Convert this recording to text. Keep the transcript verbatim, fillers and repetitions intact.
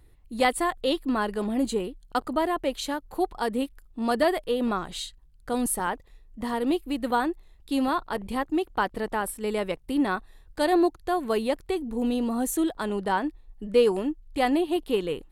याचा एक मार्ग म्हणजे अकबरापेक्षा खूप अधिक मदद ए माश कंसात धार्मिक विद्वान किंवा आध्यात्मिक पात्रता असलेल्या व्यक्तींना करमुक्त वैयक्तिक भूमी महसूल अनुदान देऊन त्याने हे केले.